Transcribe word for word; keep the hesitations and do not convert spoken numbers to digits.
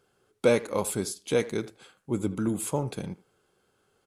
back of his jacket with a blue fountain.